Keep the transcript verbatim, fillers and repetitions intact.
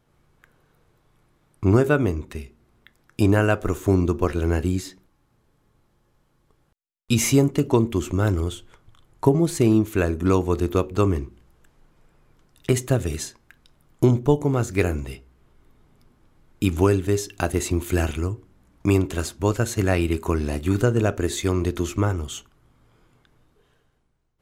Nuevamente, inhala profundo por la nariz y siente con tus manos cómo se infla el globo de tu abdomen. Esta vez, un poco más grande. Y vuelves a desinflarlo mientras botas el aire con la ayuda de la presión de tus manos.